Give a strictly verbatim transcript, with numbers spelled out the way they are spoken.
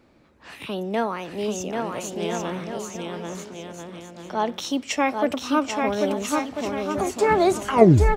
I know I miss you. I know. Gotta keep track with the popcorn. Gotta keep track with the popcorn.